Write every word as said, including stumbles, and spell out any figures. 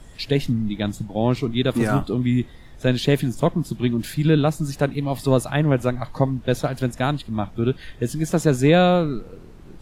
stechen, die ganze Branche, und jeder versucht ja. irgendwie seine Schäfchen ins Trocknen zu bringen, und viele lassen sich dann eben auf sowas ein, weil sie sagen, ach komm, besser als wenn es gar nicht gemacht würde. Deswegen ist das ja sehr